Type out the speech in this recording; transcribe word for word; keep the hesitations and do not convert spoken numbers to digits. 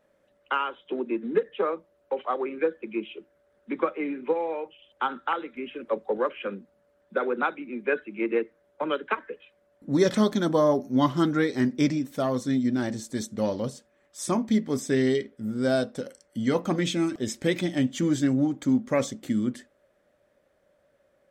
as to the nature of our investigation, because it involves an allegation of corruption that will not be investigated under the carpet. We are talking about one hundred eighty thousand United States dollars. Some people say that your commission is picking and choosing who to prosecute.